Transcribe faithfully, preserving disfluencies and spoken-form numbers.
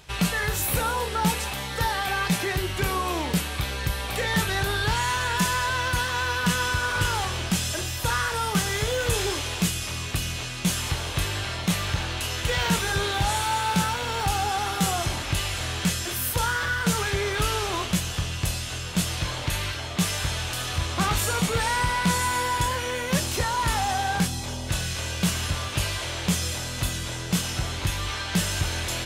There's so much that I can do. Giving love and following you. Giving love and following you. I'm so glad you care.